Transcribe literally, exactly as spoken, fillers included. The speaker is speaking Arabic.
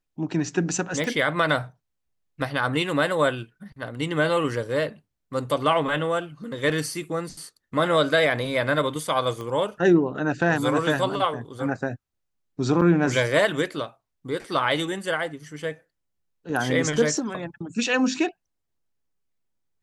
ممكن ستيب سابقه ستيب. ماشي يا عم، انا ما احنا عاملينه مانوال، ما احنا عاملينه مانوال وشغال. بنطلعه مانوال من غير السيكونس. مانوال ده يعني ايه؟ يعني انا بدوس على زرار، ايوه انا فاهم انا الزرار فاهم انا يطلع فاهم انا وزر... فاهم. وزرار ينزل. وشغال، بيطلع بيطلع عادي وبينزل عادي، مفيش مشاكل. مفيش يعني اي الستبس مشاكل ما- يعني خالص. مفيش اي مشكله.